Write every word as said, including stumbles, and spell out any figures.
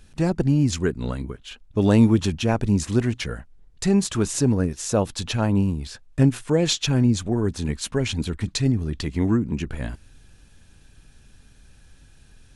Japanese written language, the language of Japanese literature, tends to assimilate itself to Chinese, and fresh Chinese words and expressions are continually taking root in Japan.